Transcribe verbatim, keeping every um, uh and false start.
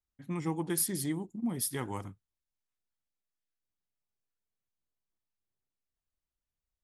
num jogo decisivo como esse de agora.